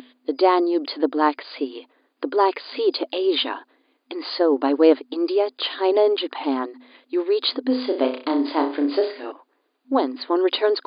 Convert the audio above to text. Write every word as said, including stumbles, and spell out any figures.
the Danube to the Black Sea, the Black Sea to Asia, and so, by way of India, China, and Japan, you reach the Pacific and San Francisco, whence one returns